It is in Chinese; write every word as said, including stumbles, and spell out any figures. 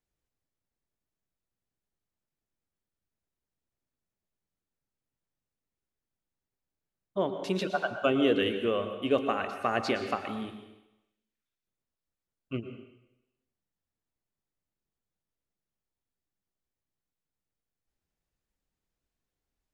哦，听起来很专业的一个一个法法检法医。嗯。